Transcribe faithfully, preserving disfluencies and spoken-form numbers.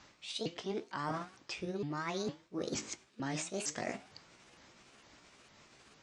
She came up to me with my sister.